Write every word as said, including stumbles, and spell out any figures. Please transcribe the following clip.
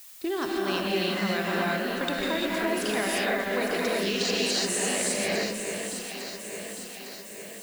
Do not blame me, however, for departing from his character where good deviations are necessary.